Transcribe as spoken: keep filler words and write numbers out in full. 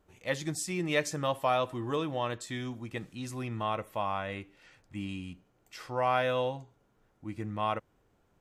As you can see in the X M L file, if we really wanted to, we can easily modify the trial. We can modify